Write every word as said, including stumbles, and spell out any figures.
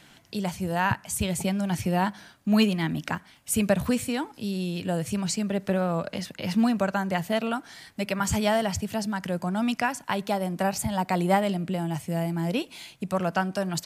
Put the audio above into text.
y la ciudad sigue siendo una ciudad muy dinámica, sin perjuicio, y lo decimos siempre, pero es, es muy importante hacerlo, de que más allá de las cifras macroeconómicas hay que adentrarse en la calidad del empleo en la ciudad de Madrid y, por lo tanto, en nuestro